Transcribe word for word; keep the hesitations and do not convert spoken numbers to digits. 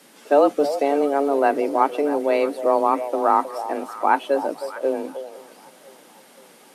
Philip was standing on the levee, watching the waves roll off the rocks and the splashes of spume.